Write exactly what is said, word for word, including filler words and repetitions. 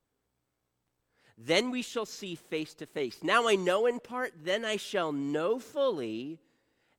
Then we shall see face to face. Now I know in part, then I shall know fully,